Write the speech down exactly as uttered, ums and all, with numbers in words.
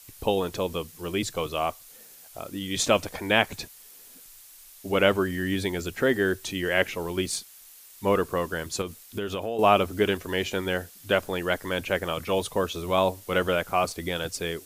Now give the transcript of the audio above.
pull until the release goes off. Uh, you still have to connect whatever you're using as a trigger to your actual release motor program. So there's a whole lot of good information in there. Definitely recommend checking out Joel's course as well. Whatever that costs, again, I'd say